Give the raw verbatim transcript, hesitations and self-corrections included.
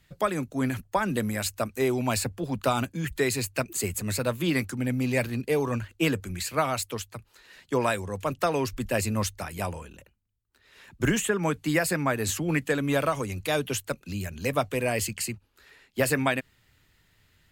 Paljon kuin pandemiasta E U-maissa puhutaan yhteisestä seitsemänsataaviisikymmentä miljardin euron elpymisrahastosta, jolla Euroopan talous pitäisi nostaa jaloilleen. Bryssel moitti jäsenmaiden suunnitelmia rahojen käytöstä liian leväperäisiksi. Jäsenmaiden